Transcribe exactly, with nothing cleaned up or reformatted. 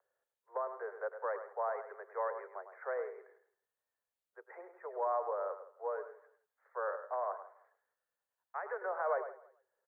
London, that's where I plied the majority of my trade. The pink chihuahua was for us. I don't know how I...